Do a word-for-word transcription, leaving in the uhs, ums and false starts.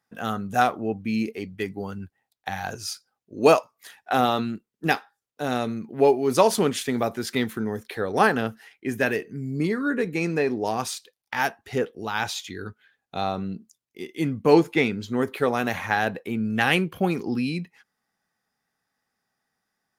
um, that will be a big one as well. Um, now, um, what was also interesting about this game for North Carolina is that it mirrored a game they lost at Pitt last year. Um, in both games, North Carolina had a nine-point lead